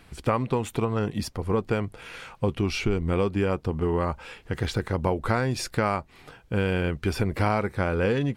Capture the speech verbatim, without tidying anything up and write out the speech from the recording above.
w tamtą stronę i z powrotem. Otóż melodia to była jakaś taka bałkańska e, piosenkarka Eleni